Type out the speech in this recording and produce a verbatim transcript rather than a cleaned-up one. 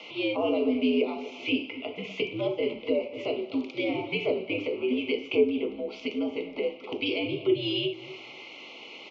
Yeah. Or like when they are sick, like the sickness and death, these are the two yeah. things, these are the things that really that scare me the most, sickness and death. Could be anybody.